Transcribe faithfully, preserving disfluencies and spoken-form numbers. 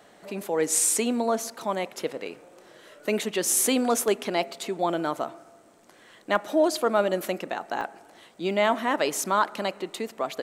looking for is seamless connectivity. Things should just seamlessly connect to one another. Now pause for a moment and think about that. You now have a smart connected toothbrush that